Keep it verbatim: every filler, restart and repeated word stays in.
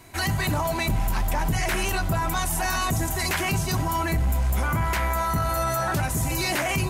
Flipping, homie, I got that heater by my side just in case you want it. I see you hating,